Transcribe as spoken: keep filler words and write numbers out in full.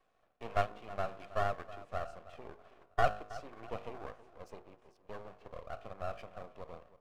in nineteen ninety-five or two thousand two, I could see Rita Hayworth as a people's villain today. I can imagine her getting